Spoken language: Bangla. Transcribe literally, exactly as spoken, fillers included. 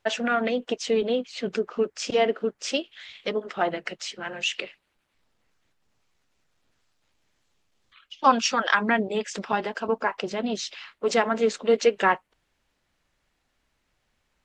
পড়াশোনাও নেই, কিছুই নেই, শুধু ঘুরছি আর ঘুরছি এবং ভয় দেখাচ্ছি মানুষকে। শোন শোন, আমরা নেক্সট ভয় দেখাবো কাকে জানিস? ওই যে আমাদের স্কুলের যে গার্ড